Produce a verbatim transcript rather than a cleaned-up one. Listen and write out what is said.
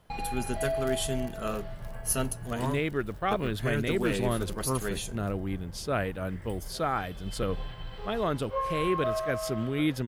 It was the declaration of Saint Laurent. My neighbor, the problem is my neighbor's lawn is perfect, not a weed in sight on both sides. And so my lawn's okay, but it's got some weeds.